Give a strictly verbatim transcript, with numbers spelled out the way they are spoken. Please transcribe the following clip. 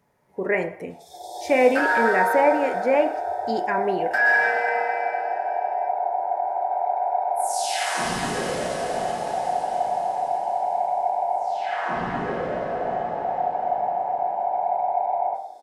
Recurrente. Cheryl en la serie Jake y Amir.